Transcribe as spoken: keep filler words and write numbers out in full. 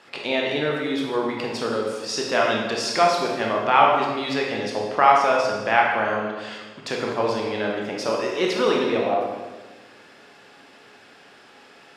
and interviews where we can sort of sit down and discuss with him about his music and his whole process and background to composing and everything. So it's really going to be a lot of fun.